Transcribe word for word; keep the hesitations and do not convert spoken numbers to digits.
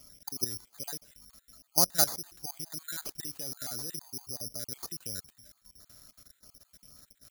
گروه سایت ما تصمیم توهین محض به یکی از اعضای گروه را بررسی کردیم.